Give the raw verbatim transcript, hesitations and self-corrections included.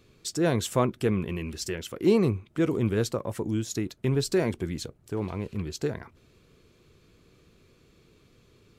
investeringsfond gennem en investeringsforening bliver du investor og får udstedt investeringsbeviser. Det var mange investeringer.